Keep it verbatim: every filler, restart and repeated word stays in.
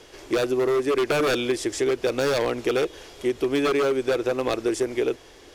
याचबरोबर जे रिटायर झालेले शिक्षक आहेत त्यांनाही आवाहन केलं की तुम्ही जर या विद्यार्थ्यांना मार्गदर्शन केलं